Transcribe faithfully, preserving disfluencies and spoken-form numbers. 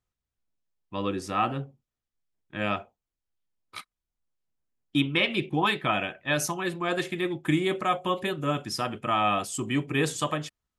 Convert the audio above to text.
valorizada. É. E meme coin, cara, é, são as moedas que o nego cria pra pump and dump, sabe? Pra subir o preço só pra gente